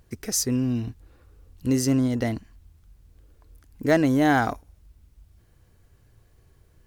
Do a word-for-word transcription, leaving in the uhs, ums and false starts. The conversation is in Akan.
ekese no ne zin yɛ dan. Ghana ya